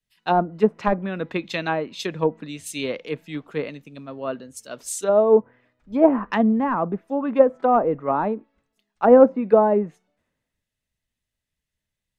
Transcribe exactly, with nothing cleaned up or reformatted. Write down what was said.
Um, just tag me on a picture and I should hopefully see it if you create anything in my world and stuff. So, yeah, and now, before we get started, right, I asked you guys